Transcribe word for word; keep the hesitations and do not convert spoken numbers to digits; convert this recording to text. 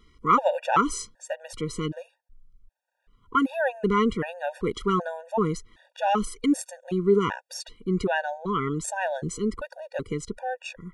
"Bravo, Joss," said Mister Sedley. On hearing the bantering of which well-known voice, Joss instantly relapsed into an alarmed silence and quickly took his departure.